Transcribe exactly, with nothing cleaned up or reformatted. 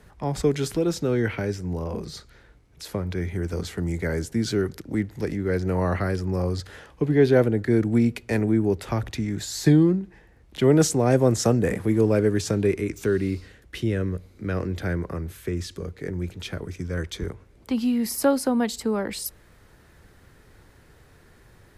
Also, just let us know your highs and lows. It's fun to hear those from you guys. These are, we let you guys know our highs and lows. Hope you guys are having a good week, and we will talk to you soon. Join us live on Sunday. We go live every Sunday, eight thirty p.m. Mountain Time on Facebook, and we can chat with you there too. Thank you so, so much to our